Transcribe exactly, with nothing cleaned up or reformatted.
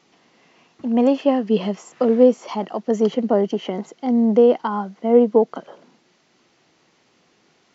In Malaysia, we have always had opposition politicians, and they are very vocal.